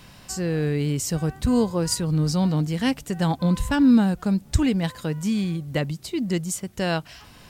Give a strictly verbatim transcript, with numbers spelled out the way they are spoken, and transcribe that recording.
Et ce retour sur nos ondes en direct dans Ondes Femmes, comme tous les mercredis d'habitude de dix-sept heures